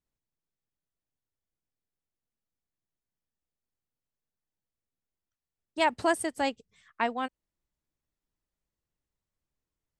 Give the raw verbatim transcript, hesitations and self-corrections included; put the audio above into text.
Yeah, plus it's like I want